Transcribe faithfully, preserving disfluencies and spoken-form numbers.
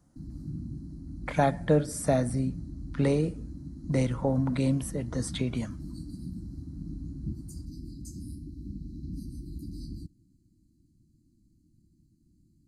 Tractor Sazi play their home games at the stadium.